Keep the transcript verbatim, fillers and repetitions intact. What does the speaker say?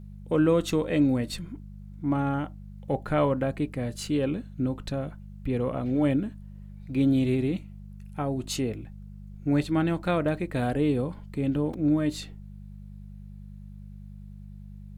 olocho e ng'wech ma okawo dakika achiel nukta piero ang'wen gi nyiriri auchiel. Ng'wech mane okawo dakika ariyo kendo ng'wech